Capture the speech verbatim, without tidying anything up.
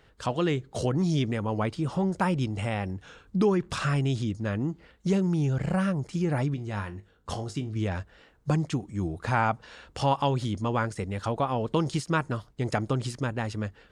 เขาก็เลยขนหีบเนี่ยมาไว้ที่ห้องใต้ดินแทนโดยภายในหีบนั้นยังมีร่างที่ไร้วิญญาณของซินเวียบรรจุอยู่ครับพอเอาหีบมาวางเสร็จเนี่ยเขาก็เอาต้นคริสต์มาสเนาะยังจำต้นคริสต์มาสได้ใช่ไหม